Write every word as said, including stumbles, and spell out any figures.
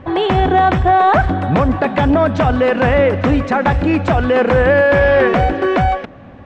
মনটা কেন চলে রে তুই ছাড়া কি চলে রে।